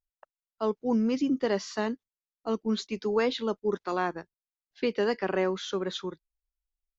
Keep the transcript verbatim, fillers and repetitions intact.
El punt més interessant el constitueix la portalada, feta de carreus sobresortint.